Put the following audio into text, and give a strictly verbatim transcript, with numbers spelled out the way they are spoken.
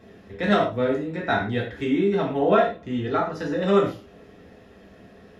Kết hợp với những cái tản nhiệt khí hầm hố ấy thì lắp nó sẽ dễ hơn.